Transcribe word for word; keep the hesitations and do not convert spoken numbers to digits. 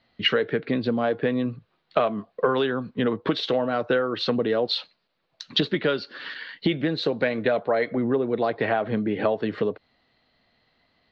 Trey Pipkins, in my opinion, um, earlier. You know, put Storm out there or somebody else, just because he'd been so banged up, right? We really would like to have him be healthy for the